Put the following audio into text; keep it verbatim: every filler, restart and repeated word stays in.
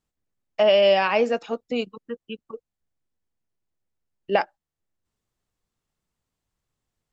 آه عايزة تحطي جوزة الطيب؟ لا.